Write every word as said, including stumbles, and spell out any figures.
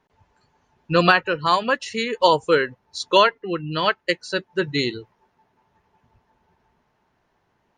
No matter how much he offered, Scott would not accept the deal.